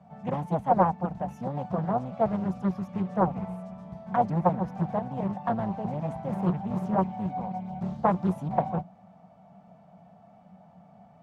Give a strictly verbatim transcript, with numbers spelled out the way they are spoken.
gracias a la aportación económica de nuestros suscriptores. Ayúdanos tú también a mantener este servicio activo. Participa con